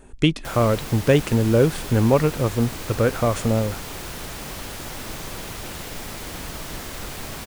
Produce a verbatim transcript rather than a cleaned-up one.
Beat hard and bake in a loaf in a moderate oven about half an hour.